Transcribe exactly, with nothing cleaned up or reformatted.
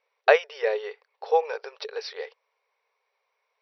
ꯑꯩꯗꯤ ꯌꯥꯏꯌꯦ, ꯈꯣꯡꯅ ꯑꯗꯨꯝ ꯆꯠꯂꯁꯨ ꯌꯥꯏ꯫